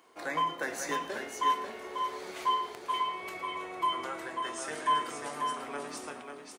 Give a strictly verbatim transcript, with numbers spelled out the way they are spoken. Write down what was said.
treinta y siete. Cámara treinta y siete, vamos a ver la vista, la vista.